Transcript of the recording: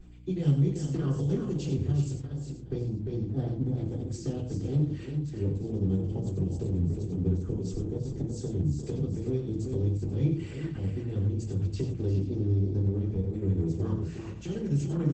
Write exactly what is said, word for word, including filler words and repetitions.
You know, mixed language has been been accepted into a form of hospital standing system, but of course we've got the concerns still of it's believed to be, uh, you know, mixed particularly in the Mareeba area as well. Joining me this morning